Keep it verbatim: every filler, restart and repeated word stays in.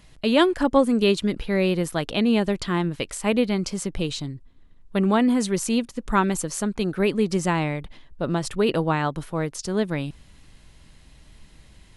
A young couple's engagement period is like any other time of excited anticipation, when one has received the promise of something greatly desired, but must wait a while before its delivery.